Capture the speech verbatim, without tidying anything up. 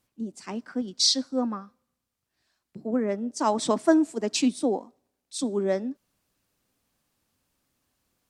你才可以吃喝吗？仆人照所吩咐的去做，主人